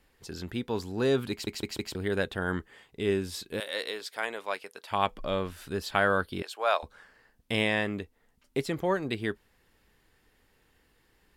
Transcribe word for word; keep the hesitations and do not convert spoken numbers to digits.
And people's lived experience, you'll hear that term, is is kind of like at the top of this hierarchy as well. And it's important to hear